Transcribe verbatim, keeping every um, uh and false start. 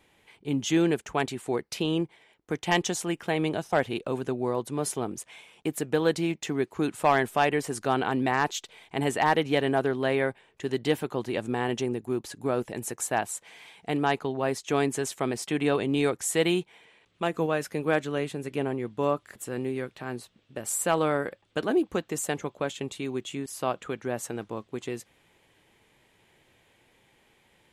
In June of twenty fourteen, pretentiously claiming authority over the world's Muslims. Its ability to recruit foreign fighters has gone unmatched and has added yet another layer to the difficulty of managing the group's growth and success. And Michael Weiss joins us from a studio in New York City. Michael Weiss, congratulations again on your book. It's a New York Times bestseller. But let me put this central question to you, which you sought to address in the book, which is,